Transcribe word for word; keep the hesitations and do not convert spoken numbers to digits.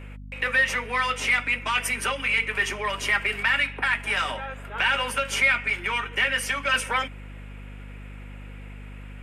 Division World Champion, boxing's only eight Division World Champion, Manny Pacquiao battles the champion, Yordenis Ugas from